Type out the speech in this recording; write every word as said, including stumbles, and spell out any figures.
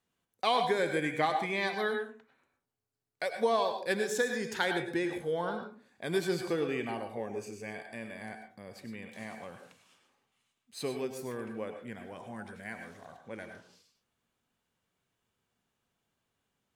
Oh, good that he got the antler. Uh, well, and it says he tied a big horn, and this is clearly not a horn. This is an, an uh, excuse me, an antler. So let's learn what you know what horns and antlers are. Whatever.